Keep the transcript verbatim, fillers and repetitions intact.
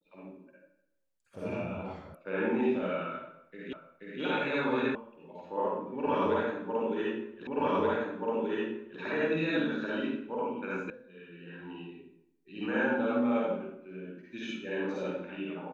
ف... فاهمني. ف لا هي وهي الافكار بتمر على الواحد وبرضه ايه، بتمر على الواحد وبرضه ايه، الحاجات دي هي اللي بتخليك برضه تزداد آه، يعني ايمان لما بت- بتكتشف يعني مثلا حقيقه